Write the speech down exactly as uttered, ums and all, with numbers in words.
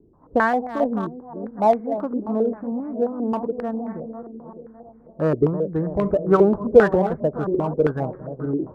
Tá, é terrível. Mas infelizmente ninguém abre para ninguém. É bem, bem importante. E eu muito importante essa questão, por exemplo, de